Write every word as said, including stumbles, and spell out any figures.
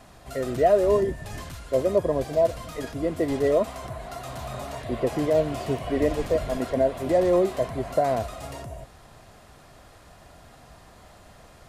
El día de hoy les vengo a promocionar el siguiente video y que sigan suscribiéndose a mi canal. El día de hoy aquí está